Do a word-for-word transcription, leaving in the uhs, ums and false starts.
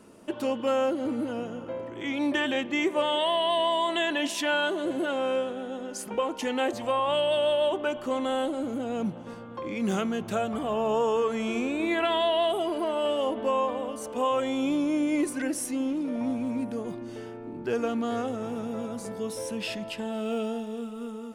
تو بر این دل دیوانه نشست، با که نجوا بکنم این همه تنهایی را. باز پاییز رسید و دلم از غصه شکست.